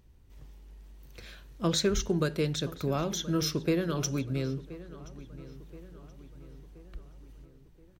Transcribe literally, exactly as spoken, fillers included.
Els seus combatents actuals no superen els vuit mil.